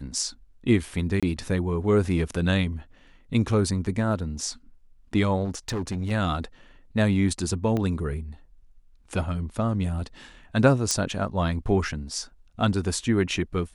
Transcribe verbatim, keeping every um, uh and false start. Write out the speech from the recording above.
if indeed they were worthy of the name, enclosing the gardens, the old tilting yard, now used as a bowling green, the home farmyard, and other such outlying portions, under the stewardship of